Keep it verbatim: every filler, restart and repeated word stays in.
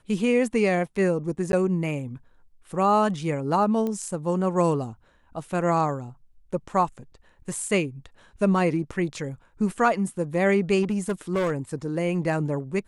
He hears the air filled with his own name, Fra Girolamo Savonarola of Ferrara, the prophet, the saint, the mighty preacher, who frightens the very babies of Florence into laying down their wicked